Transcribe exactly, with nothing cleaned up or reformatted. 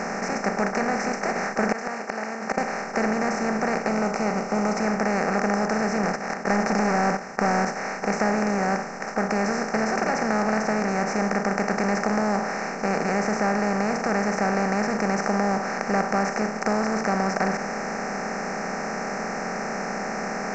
existe. ¿Por qué no existe? Porque la mente termina siempre en lo que uno siempre, lo que nosotros decimos, tranquilidad, paz, estabilidad, porque eso, eso es relacionado con la estabilidad siempre, porque tú tienes como, eh, eres estable en esto, eres estable en eso, y tienes como la paz que todos buscamos al